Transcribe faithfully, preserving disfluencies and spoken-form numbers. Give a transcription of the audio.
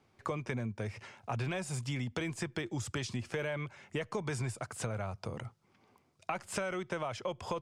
kontinentech a dnes sdílí principy úspěšných firem jako business akcelerátor. Akcelerujte váš obchod